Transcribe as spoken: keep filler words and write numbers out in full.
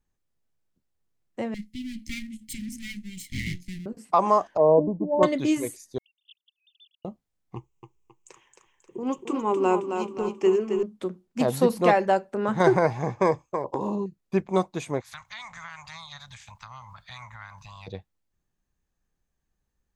Evet, bir litre bütçemiz ve beş. Evet, evet. Ama e, bir dipnot Yani düşmek biz istiyorum. unuttum vallahi dipnot dedin unuttum. Ha, Dipsos dipnot. geldi aklıma. Dipnot düşmek istiyorum. En güvendiğin yeri düşün, tamam mı? En güvendiğin yeri.